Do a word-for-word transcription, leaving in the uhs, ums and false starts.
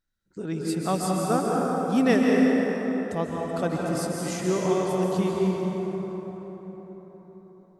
için aslında yine tat kalitesi düşüyor ağızdaki.